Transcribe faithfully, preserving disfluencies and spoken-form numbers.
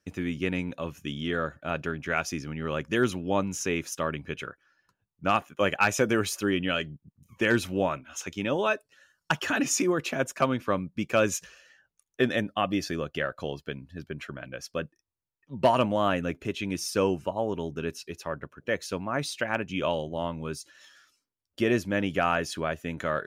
at the beginning of the year uh, during draft season when you were like, there's one safe starting pitcher. Not like I said there was three and you're like, there's one. I was like, you know what? I kind of see where Chad's coming from because, and, and obviously look, Garrett Cole has been, has been tremendous, but bottom line, like pitching is so volatile that it's, it's hard to predict. So my strategy all along was get as many guys who I think are